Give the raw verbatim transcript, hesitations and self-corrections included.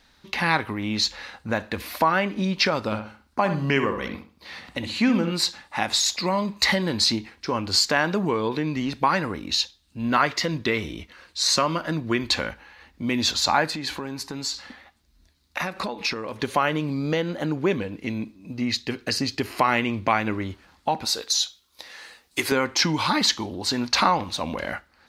categories that define each other by mirroring. And humans have strong tendency to understand the world in these binaries. Night and day, summer and winter. Many societies, for instance, have culture of defining men and women in these as these defining binary opposites. If there are two high schools in a town somewhere,